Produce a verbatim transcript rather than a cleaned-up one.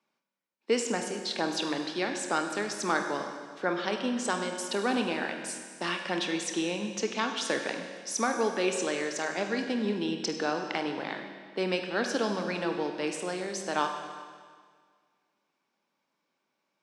This message comes from N P R sponsor Smartwool. From hiking summits to running errands, backcountry skiing to couch surfing, Smartwool base layers are everything you need to go anywhere. They make versatile merino wool base layers that offer